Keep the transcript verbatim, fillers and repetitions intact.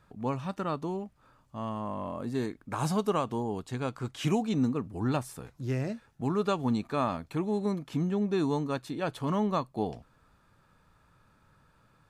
뭘 하더라도 어 이제 나서더라도 제가 그 기록이 있는 걸 몰랐어요. 예. 모르다 보니까 결국은 김종대 의원 같이 야 전원 갖고